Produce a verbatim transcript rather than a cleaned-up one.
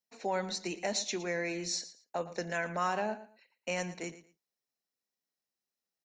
forms the estuaries of the Narmada and the